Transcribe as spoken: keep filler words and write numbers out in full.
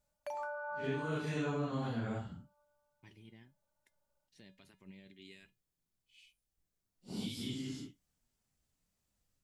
¿Qué número tiene la una mañana? ¿Cuál era? Se me pasa por no ir al billar. Sí, sí, sí, sí.